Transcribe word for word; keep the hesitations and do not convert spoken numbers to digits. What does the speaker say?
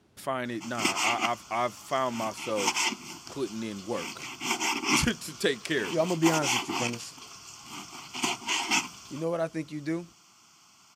Find it, nah, I, I've, I've found myself putting in work to, to take care of it. Yo, I'm going to be honest with you, Prentice. You know what I think you do?